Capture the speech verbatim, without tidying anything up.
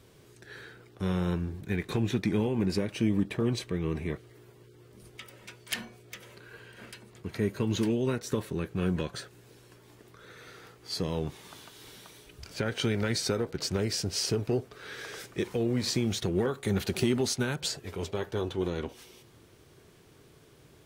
Um, and it comes with the ohm, and there's actually a return spring on here. Okay, it comes with all that stuff for like nine bucks. So it's actually a nice setup. It's nice and simple. It always seems to work, and if the cable snaps, it goes back down to an idle.